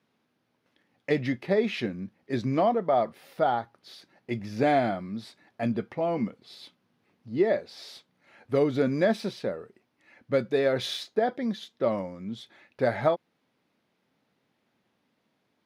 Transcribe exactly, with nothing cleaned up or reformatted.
Education is not about facts, exams, and diplomas. Yes, those are necessary, but they are stepping stones to help